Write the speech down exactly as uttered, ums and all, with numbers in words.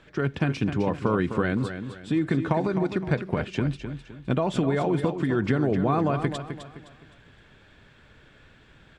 extra attention to our furry friends, so you can call in with your pet questions. And also, we always look for your general wildlife experience.